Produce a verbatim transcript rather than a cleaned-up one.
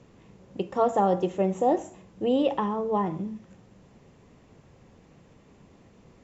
Because our differences, we are one.